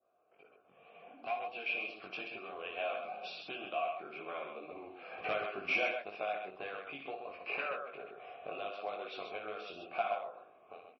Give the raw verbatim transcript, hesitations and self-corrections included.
Politicians particularly have spin doctors around them who try to project the fact that they are people of character, and that's why they're so interested in power.